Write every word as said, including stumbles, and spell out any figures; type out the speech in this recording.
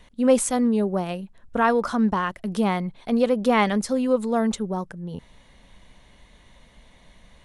You may send me away, but I will come back again and yet again until you have learned to welcome me.